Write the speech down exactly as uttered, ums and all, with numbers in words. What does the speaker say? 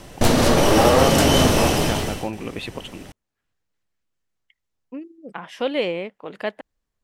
আপনার কোনগুলো বেশি পছন্দ? উম, আসলে কলকাতা